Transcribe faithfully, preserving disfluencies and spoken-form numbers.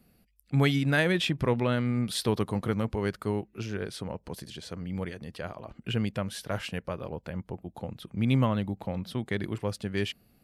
môj najväčší problém s touto konkrétnou poviedkou, že som mal pocit, že sa mimoriadne ťahala. Že mi tam strašne padalo tempo ku koncu. Minimálne ku koncu, kedy už vlastne vieš,